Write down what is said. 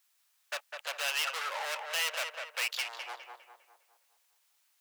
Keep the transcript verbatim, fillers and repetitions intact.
สัปดาห์นี้คุณโอ๊ตได้แบบไปกิน